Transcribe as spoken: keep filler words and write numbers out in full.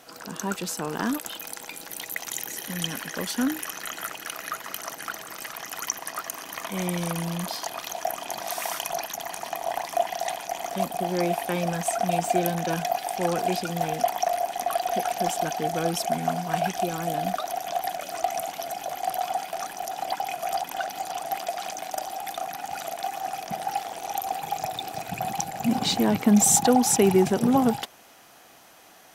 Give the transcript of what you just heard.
the hydrosol out, scooping out the bottom, and thank the very famous New Zealander for letting me pick his lovely rosemary on Waiheke Island. Actually, I can still see there's a lot of